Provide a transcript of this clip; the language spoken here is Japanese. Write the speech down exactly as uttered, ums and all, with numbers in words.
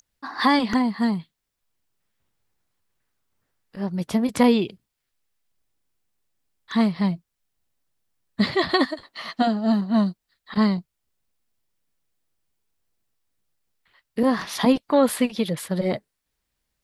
はいはいはい。うわ、めちゃめちゃいい。はいはい。うんうんうん。はい。うわ、最高すぎる、それ。